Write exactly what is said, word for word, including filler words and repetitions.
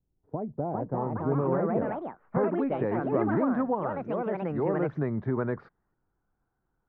Fight Back, Fight back on Zoomer Radio. Radio. Heard weekdays from noon to one. You're listening, You're listening to an ex...